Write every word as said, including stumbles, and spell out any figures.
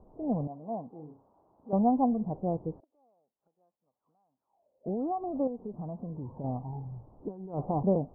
특징이 뭐냐면은 음. 영양 성분 자체가 이렇게 오염이 될 그 가능성도 있어요. 아, 열려서. 네.